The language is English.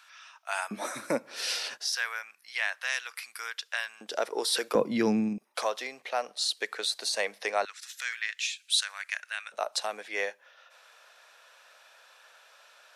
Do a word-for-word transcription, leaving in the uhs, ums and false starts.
Um, so um, yeah, they're looking good, and I've also got young cardoon plants because the same thing. I love the foliage, so I get them at that time of year.